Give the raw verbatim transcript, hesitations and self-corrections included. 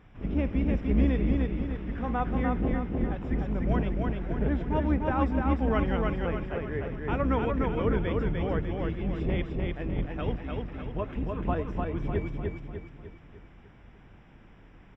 You can't beat this community. You come out here at six in the morning. There's probably a thousand people running around this place. I don't know what can motivate you more to be in shape and health. What piece of advice would you give?